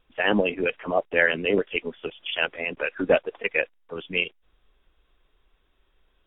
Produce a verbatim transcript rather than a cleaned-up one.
family who had come up there, and they were taking sips of champagne, but who got the ticket? It was me.